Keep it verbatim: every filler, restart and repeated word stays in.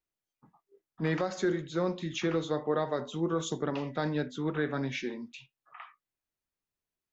Nei vasti orizzonti il cielo svaporava azzurro sopra montagne azzurre evanescenti.